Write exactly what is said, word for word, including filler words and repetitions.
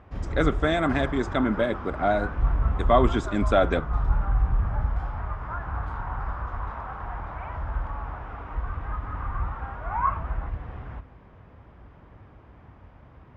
as a fan, I'm happy it's coming back, but I, if I was just inside that.